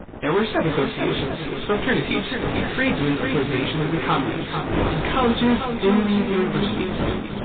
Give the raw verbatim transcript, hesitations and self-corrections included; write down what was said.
There were seven associations, fraternities, trades and associations, and communes, colleges, and universities.